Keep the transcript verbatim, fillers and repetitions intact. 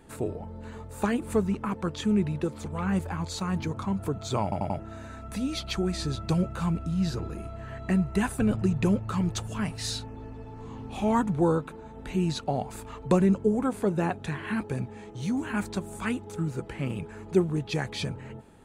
Four, fight for the opportunity to thrive outside your comfort zone. These choices don't come easily and definitely don't come twice. Hard work pays off, but in order for that to happen, you have to fight through the pain, the rejection,